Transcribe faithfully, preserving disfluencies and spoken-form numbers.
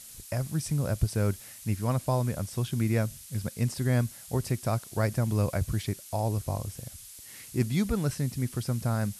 every single episode. And if you want to follow me on social media, there's my Instagram or TikTok right down below. I appreciate all the follows there. If you've been listening to me for some time,